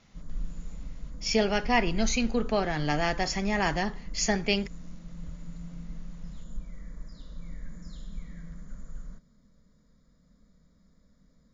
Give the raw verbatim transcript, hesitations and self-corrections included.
Si el becari no s'incorpora en la data assenyalada, s'entén que